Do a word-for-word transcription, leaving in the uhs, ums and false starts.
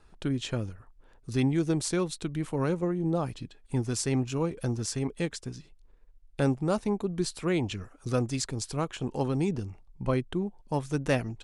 to each other. They knew themselves to be forever united in the same joy and the same ecstasy. And nothing could be stranger than this construction of an Eden by two of the damned.